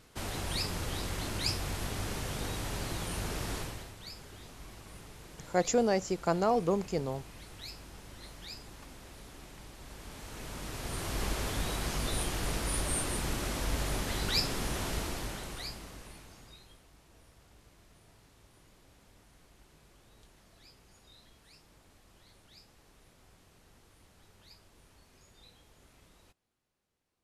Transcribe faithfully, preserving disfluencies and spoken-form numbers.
Хочу найти канал Дом кино.